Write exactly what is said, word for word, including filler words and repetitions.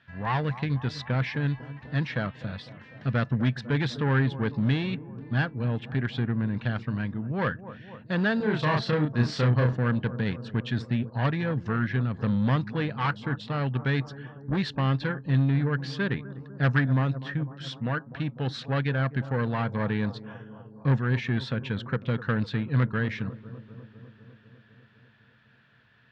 rollicking discussion and shoutfest about the week's biggest stories with me, Matt Welch, Peter Suderman, and Catherine Mangu-Ward. And then there's also the Soho Forum Debates, which is the audio version of the monthly Oxford-style debates we sponsor in New York City. Every month, two smart people slug it out before a live audience over issues such as cryptocurrency, immigration,